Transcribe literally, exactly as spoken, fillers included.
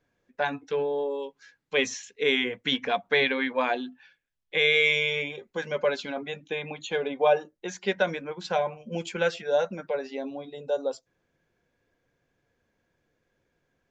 tanto, pues eh, pica, pero igual, eh, pues me pareció un ambiente muy chévere. Igual es que también me gustaba mucho la ciudad, me parecían muy lindas las